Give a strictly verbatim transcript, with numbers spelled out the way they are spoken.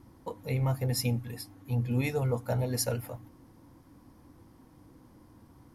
e imágenes simples, incluidos los canales alfa.